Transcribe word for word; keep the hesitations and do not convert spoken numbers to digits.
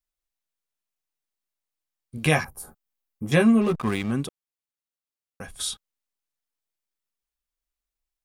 G A T – General Agreement on Tariffs.